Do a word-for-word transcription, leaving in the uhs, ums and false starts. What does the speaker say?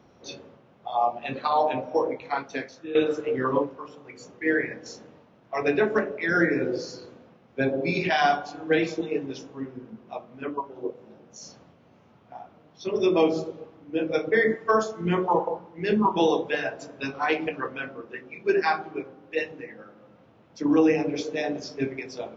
um, and how important context is and your own personal experience are the different areas that we have generationally in this room of memorable events. Uh, some of the most, the very first memorable, memorable event that I can remember that you would have to have been there to really understand the significance of